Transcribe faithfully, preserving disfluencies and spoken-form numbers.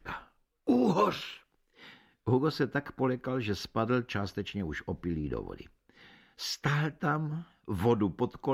Úhoř! Hugo se tak polekal, že spadl částečně už opilý do vody. Stál tam, vodu pod kolem,